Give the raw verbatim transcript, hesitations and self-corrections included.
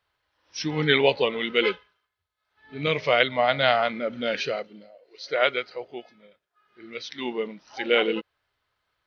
شؤون الوطن والبلد لنرفع المعاناة عن أبناء شعبنا واستعادة حقوقنا المسلوبة من خلال